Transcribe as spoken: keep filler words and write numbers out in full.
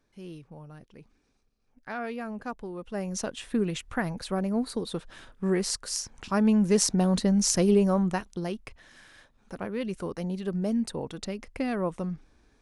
He more lightly. Our young couple were playing such foolish pranks, running all sorts of risks, climbing this mountain, sailing on that lake, that I really thought they needed a mentor to take care of them.